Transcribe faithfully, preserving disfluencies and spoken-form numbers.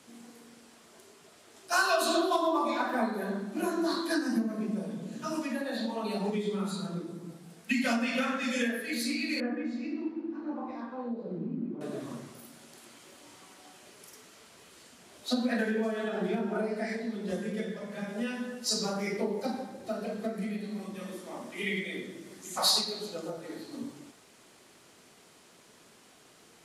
Kalau semua memakai akalnya, berantakan agama kita. Apa bedanya sama orang Yahudi sama Nasrani? Diganti-ganti, direvisi ini, revisi itu. Anda pakai akalnya sendiri. Sampai ada riwayat yang bilang mereka itu menjadikan pegangnya sebagai tongkat terdekat gini di mulutnya Utsman. Gini-gini, dipastikan sudah mati Utsman.